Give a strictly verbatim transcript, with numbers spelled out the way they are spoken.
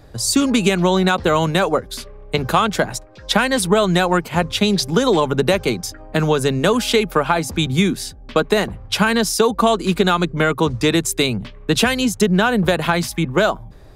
soon began rolling out their own networks. In contrast, China's rail network had changed little over the decades and was in no shape for high-speed use. But then, China's so-called economic miracle did its thing. The Chinese did not invent high-speed rail.